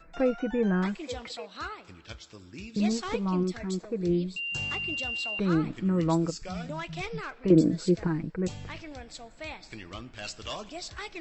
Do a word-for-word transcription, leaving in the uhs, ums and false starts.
Tracy Bella I can jump so high. Can you touch the leaves? Yes, I can touch the leaves. I can jump so high. No longer. No, I cannot reach the sky. I can run so fast. Can you run past the dog? Yes, I can.